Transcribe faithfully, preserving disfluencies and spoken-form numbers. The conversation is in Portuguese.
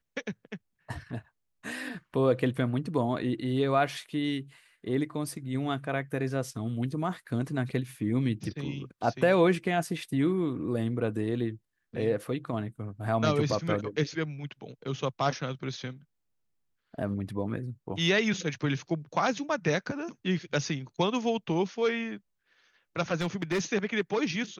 Pô, aquele filme é muito bom. E, e eu acho que ele conseguiu uma caracterização muito marcante naquele filme. Tipo, Sim, até sim, hoje quem assistiu lembra dele. sim. É, foi icônico, realmente Não, o esse filme, papel dele. esse filme é muito bom. Eu sou apaixonado por esse filme. É muito bom mesmo, pô. E é isso, é, tipo, ele ficou quase uma década e, assim, quando voltou foi pra fazer um filme desse, você vê que depois disso